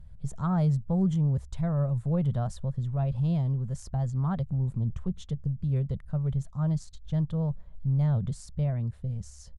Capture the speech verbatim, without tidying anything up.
His eyes, bulging with terror, avoided us, while his right hand, with a spasmodic movement, twitched at the beard that covered his honest, gentle, and now despairing face.